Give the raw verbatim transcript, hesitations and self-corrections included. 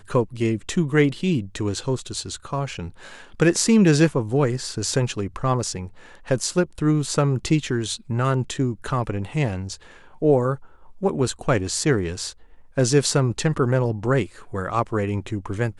Cope gave too great heed to his hostess's caution, but it seemed as if a voice, essentially promising, had slipped through some teacher's none too competent hands, or, what was quite as serious, as if some temperamental brake were operating to prevent